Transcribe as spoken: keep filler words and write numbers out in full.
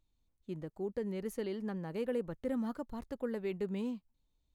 இந்த கூட்ட நெரிசலில் நம் நகைகளை பத்திரமாக பார்த்துக் கொள்ள வேண்டுமே